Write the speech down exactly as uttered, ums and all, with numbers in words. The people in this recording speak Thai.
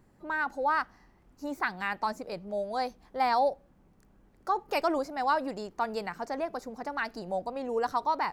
มากเพราะว่าฮีสั่งงานตอนสิบเอ็ดโมงเว้ยแล้วก็แกก็รู้ใช่ไหมว่าอยู่ดีตอนเย็นอ่ะเขาจะเรียกประชุมเขาจะมากี่โมงก็ไม่รู้แล้วเขาก็แบบ